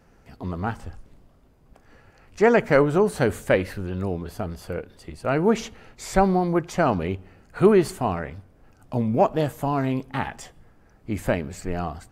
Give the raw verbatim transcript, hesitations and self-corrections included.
on the matter. Jellicoe was also faced with enormous uncertainties. I wish someone would tell me who is firing and what they're firing at, he famously asked.